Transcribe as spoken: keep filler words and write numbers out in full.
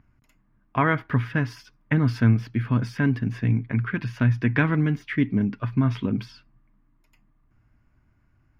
Aref professed innocence before his sentencing and criticized the government's treatment of Muslims.